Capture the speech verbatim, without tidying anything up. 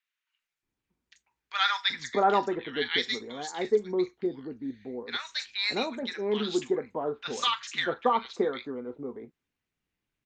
But I don't think it's a good, but I don't think it's a good kids movie. Right? I think most kids would be bored. And I don't think Andy, and I don't think would, Andy get would get a buzz toy. The Sox character, the Sox character in this movie.